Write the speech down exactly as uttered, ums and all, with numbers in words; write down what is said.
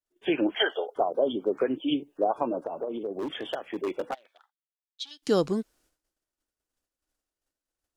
这种制度找到一个根基，然后呢找到一个维持下去的一个办法。